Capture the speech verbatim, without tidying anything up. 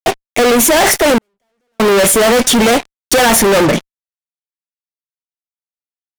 el Liceo Experimental de la Universidad de Chile lleva su nombre.